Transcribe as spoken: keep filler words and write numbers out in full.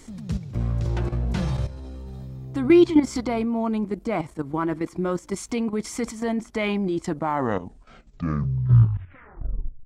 The region is today mourning the death of one of its most distinguished citizens, Dame Nita Barrow. Dame